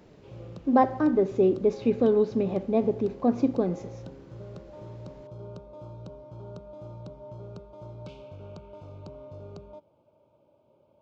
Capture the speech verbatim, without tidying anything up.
But others say the stricter rules may have negative consequences.